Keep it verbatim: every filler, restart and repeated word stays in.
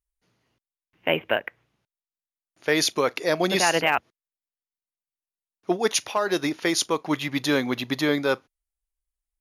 Facebook. Facebook. And when Without you... Without a doubt. Which part of the Facebook would you be doing? Would you be doing the